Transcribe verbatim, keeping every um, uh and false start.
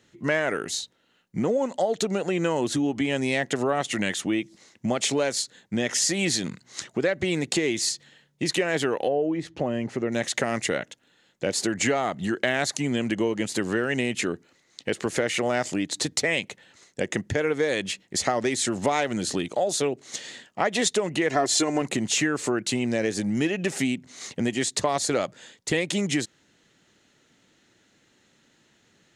matters. No one ultimately knows who will be on the active roster next week, much less next season. With that being the case, these guys are always playing for their next contract. That's their job. You're asking them to go against their very nature as professional athletes to tank. That competitive edge is how they survive in this league. Also, I just don't get how someone can cheer for a team that has admitted defeat and they just toss it up. Tanking just